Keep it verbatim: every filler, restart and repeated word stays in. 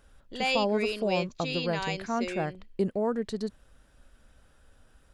to follow the form of the renting contract in order to